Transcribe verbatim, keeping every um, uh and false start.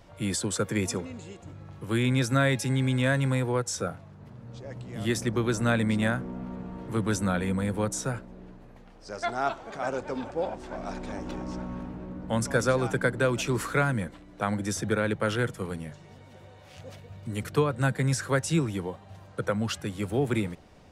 Иисус ответил: «Вы не знаете ни меня, ни моего Отца. Если бы вы знали меня, вы бы знали и моего Отца». Он сказал это, когда учил в храме, там, где собирали пожертвования. Никто, однако, не схватил его, потому что его время